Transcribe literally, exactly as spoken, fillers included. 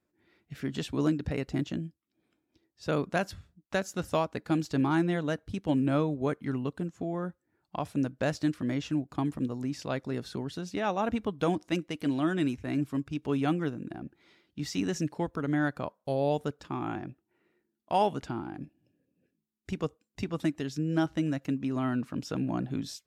if you're just willing to pay attention. So that's that's the thought that comes to mind there. Let people know what you're looking for. Often the best information will come from the least likely of sources. Yeah, a lot of people don't think they can learn anything from people younger than them. You see this in corporate America all the time. All the time. People people think there's nothing that can be learned from someone who's